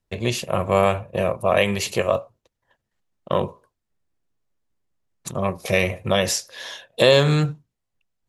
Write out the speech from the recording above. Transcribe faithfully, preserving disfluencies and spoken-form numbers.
Eigentlich, aber ja, war eigentlich geraten. Oh, okay, nice. Ähm,